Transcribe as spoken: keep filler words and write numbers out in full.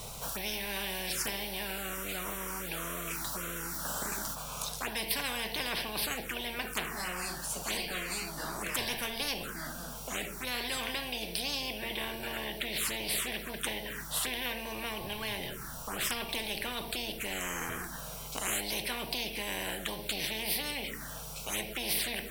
Ah ben ça, on était la chanson tous les matins. Ah oui, c'était l'école libre, donc. C'était l'école libre. Mm-hmm. Et puis alors le midi, mesdames, tu sais, sur le côté, sur le moment de Noël, on chantait les cantiques, euh, les cantiques euh, d'au petit Jésus. Et puis sur le